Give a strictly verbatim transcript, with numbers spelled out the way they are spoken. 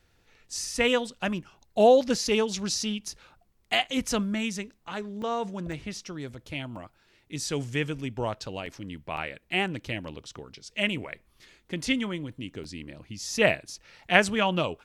Sales, I mean, all the sales receipts, it's amazing. I love when the history of a camera is so vividly brought to life when you buy it. And the camera looks gorgeous. Anyway, continuing with Nico's email, he says, as we all know,